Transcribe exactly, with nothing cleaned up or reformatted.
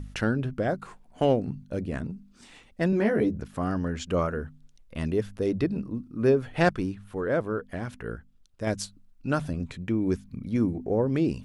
turned back home again and married the farmer's daughter. And if they didn't live happy forever after, that's nothing to do with you or me.